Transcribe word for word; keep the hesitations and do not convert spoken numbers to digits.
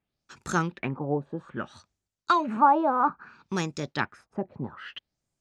prangt ein großes Loch. »Auweia«, meint der Dachs zerknirscht.